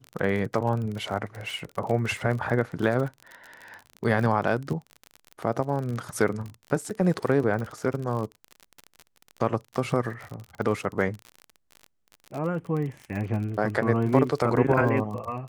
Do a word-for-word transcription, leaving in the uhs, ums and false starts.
إيه طبعا مش عارف، مش هو مش فاهم حاجة في اللعبة، ويعني وعلى قده. فطبعا خسرنا، بس كانت قريبة يعني، خسرنا تلتاشر حداشر باين. اه لا كويس يعني، كان كنتوا فكانت قريبين برضه تجربة. قريبين عليكم اه.